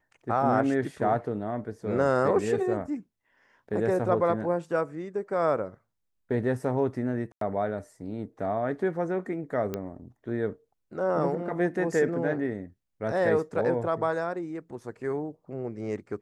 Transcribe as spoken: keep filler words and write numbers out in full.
Tipo, não Ah, é acho, meio tipo, chato, não, a pessoa não, perder essa, gente, vai perder querer essa trabalhar pro rotina, resto da vida, cara. perder essa rotina de trabalho assim e tal. Aí tu ia fazer o que em casa, mano? Tu ia. Acaba que acaba Não, de ter você tempo, né? não. De É, praticar eu, tra eu esporte. trabalharia, pô, só que eu, com o dinheiro que eu